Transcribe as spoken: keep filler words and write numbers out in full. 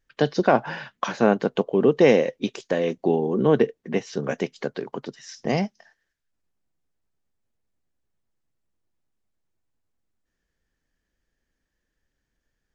二つが重なったところで、生きた英語のレ、レッスンができたということですね。